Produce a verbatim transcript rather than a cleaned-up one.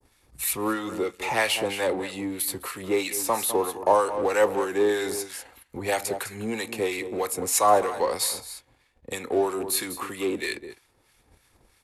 through the passion that we use to create some sort of art, whatever it is, we have to communicate what's inside of us in order to create it.